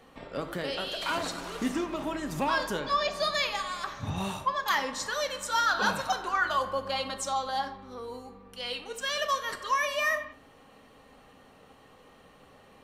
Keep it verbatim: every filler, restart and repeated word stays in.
Oké, okay. uh, je doet me gewoon in het water. Oh, sorry, sorry. Uh, kom maar uit, stel je niet zo aan. Laten we gewoon doorlopen, oké, okay, met z'n allen. Oké, okay. Moeten we helemaal rechtdoor hier?